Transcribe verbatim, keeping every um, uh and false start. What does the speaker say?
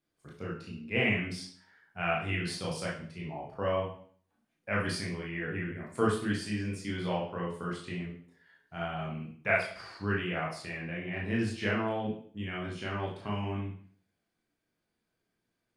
for thirteen games, uh, he was still second team All-Pro every single year. He you know, first three seasons, he was All-Pro first team. Um, that's pretty outstanding, and his general you know, his general tone